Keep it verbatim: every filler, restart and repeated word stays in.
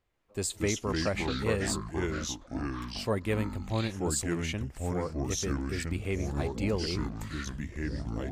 this vapor this pressure, vapor pressure is, is for a given component in the solution, for if it is behaving ideally. Is behaving